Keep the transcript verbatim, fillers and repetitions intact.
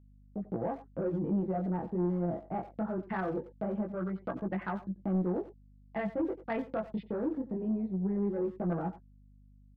of course, or even any of the other nights we were at the hotel, which they have a restaurant called the House of Pandora. And I think it's based off the show because the menu's really, really similar.